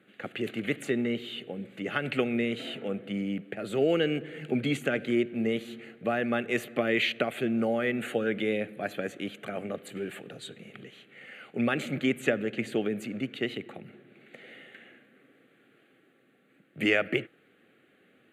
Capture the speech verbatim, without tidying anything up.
kapiert die Witze nicht und die Handlung nicht und die Personen, um die es da geht, nicht, weil man ist bei Staffel neun, Folge, was weiß ich, dreihundertzwölf oder so ähnlich. Und manchen geht es ja wirklich so, wenn sie in die Kirche kommen. Wir beten